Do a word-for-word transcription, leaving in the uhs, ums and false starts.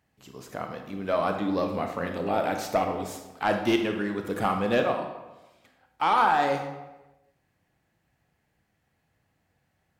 ridiculous comment. Even though I do love my friend a lot, I just thought it was, I didn't agree with the comment at all. I